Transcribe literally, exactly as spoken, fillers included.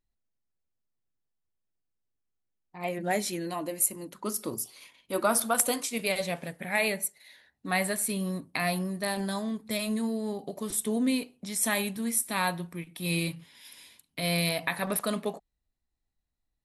Ah, eu imagino, não, deve ser muito gostoso. Eu gosto bastante de viajar para praias, mas assim, ainda não tenho o costume de sair do estado, porque é, acaba ficando um pouco